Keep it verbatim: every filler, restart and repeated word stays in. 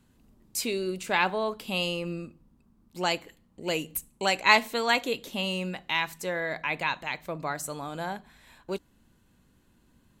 to travel came, like, late. Like, I feel like it came after I got back from Barcelona, which